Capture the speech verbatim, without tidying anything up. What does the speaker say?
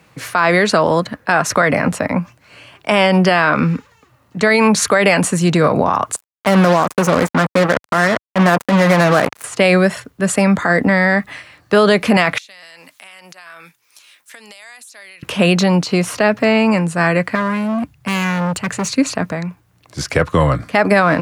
five years old, uh, square dancing. And um, during square dances, you do a waltz. And the waltz is always my favorite part. And that's when you're going to like stay with the same partner, build a connection. And um, from there, I started Cajun two-stepping and Zydecoing and Texas two-stepping. Just kept going. Kept going.